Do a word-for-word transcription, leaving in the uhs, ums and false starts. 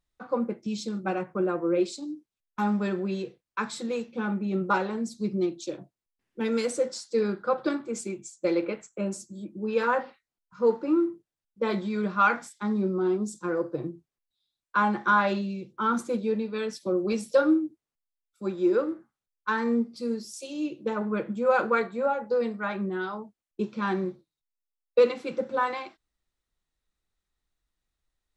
a competition, but a collaboration, and where we actually can be in balance with nature. My message to COP twenty-six delegates is we are hoping that your hearts and your minds are open. And I ask the universe for wisdom for you, and to see that what you are, what you are doing right now, it can benefit the planet